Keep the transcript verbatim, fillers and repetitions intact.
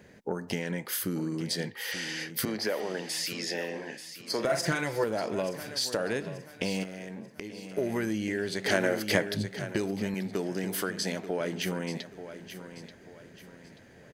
organic foods organic and food. foods that were in season. So that's kind of where that love started. And it, over the years, it kind of kept building and building. For example, I joined